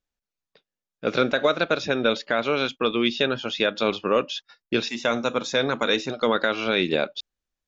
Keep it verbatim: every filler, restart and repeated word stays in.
El trenta-quatre per cent dels casos es produeixen associats als brots i el seixanta per cent apareixen com a casos aïllats.